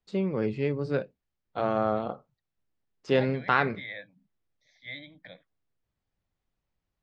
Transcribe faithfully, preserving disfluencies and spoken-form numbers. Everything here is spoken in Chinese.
进委屈不是，呃，它有一煎蛋。点谐音梗。